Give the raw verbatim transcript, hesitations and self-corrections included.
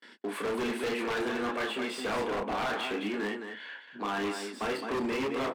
O frango ele fede mais ali na parte inicial do abate ali, né? Mas mais pro meio pra